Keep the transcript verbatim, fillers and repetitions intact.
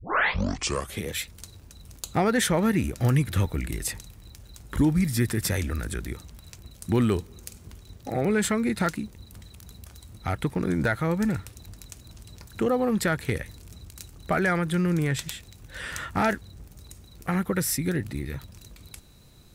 চা খেয়ে আসি। আমাদের সবারই অনেক ধকল গিয়েছে। প্রবীর যেতে চাইল না, যদিও বলল অমলের সঙ্গেই থাকি, আর তো কোনোদিন দেখা হবে না, তোরা বরং চা খেয়ে আয়, পারলে আমার জন্য নিয়ে আসিস, আর আমার কটা সিগারেট দিয়ে যা।